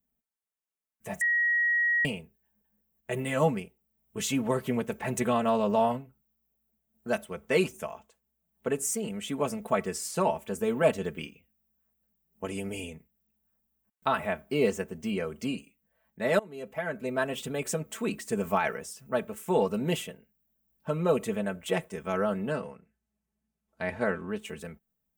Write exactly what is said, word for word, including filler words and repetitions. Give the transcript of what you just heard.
That's insane. And Naomi, was she working with the Pentagon all along? That's what they thought, but it seems she wasn't quite as soft as they read her to be. What do you mean? I have ears at the D O D. Naomi apparently managed to make some tweaks to the virus right before the mission. Her motive and objective are unknown. I heard Richards imp-